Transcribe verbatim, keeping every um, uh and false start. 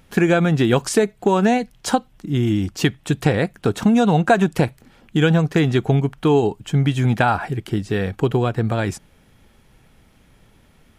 들어가면 이제 역세권의 첫 이 집 주택 또 청년 원가 주택 이런 형태의 이제 공급도 준비 중이다. 이렇게 이제 보도가 된 바가 있습니다.